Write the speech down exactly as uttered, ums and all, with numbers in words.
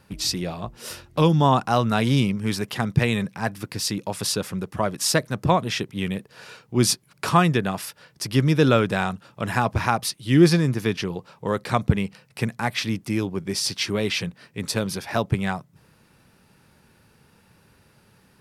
H C R. Omar Al-Naim, who's the campaign and advocacy officer from the Private Sector Partnership Unit, was kind enough to give me the lowdown on how perhaps you as an individual or a company can actually deal with this situation in terms of helping out